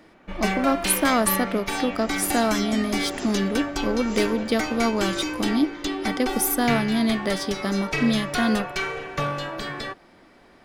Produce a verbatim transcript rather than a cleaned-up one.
Okuva ku ssaawa ssatu okutuuka ku ssaawa nnya n'ekitundu obudde bujja kuba bwa kikomi ate ku ssaawa nnya n'eddakiika makumi ataano